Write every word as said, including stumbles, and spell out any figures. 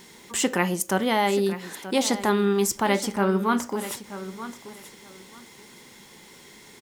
Przykra historia Przykra i historia jeszcze tam jest parę ciekawych wątków.